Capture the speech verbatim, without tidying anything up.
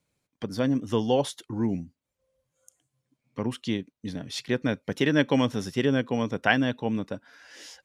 под названием The Lost Room. По-русски, не знаю, секретная, потерянная комната, затерянная комната, тайная комната.